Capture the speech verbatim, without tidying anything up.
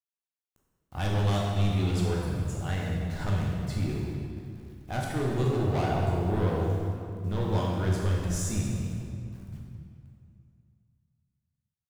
I will not leave you as orphans. I am coming to you. After a little while, the world no longer is going to see me.